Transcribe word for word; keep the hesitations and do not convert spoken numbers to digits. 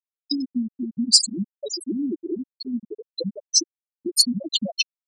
Also, it's much, much